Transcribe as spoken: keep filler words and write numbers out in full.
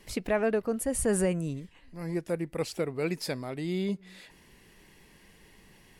připravil dokonce sezení. No, je tady prostor velice malý.